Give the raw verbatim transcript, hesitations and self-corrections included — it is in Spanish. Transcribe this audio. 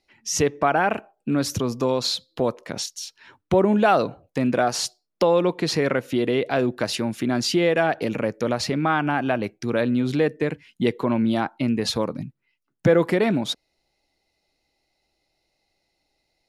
separar nuestros dos podcasts. Por un lado, tendrás todo lo que se refiere a educación financiera, el reto de la semana, la lectura del newsletter y economía en desorden. Pero queremos